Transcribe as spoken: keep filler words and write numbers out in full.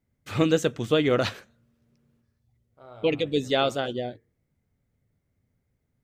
donde se puso a llorar. Ah, Porque pues ya, o entiendo. sea, ya,